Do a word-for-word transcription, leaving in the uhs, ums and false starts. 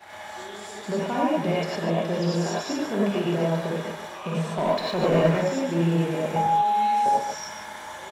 The five debt collectors were subsequently dealt with in court for their aggressive behavior in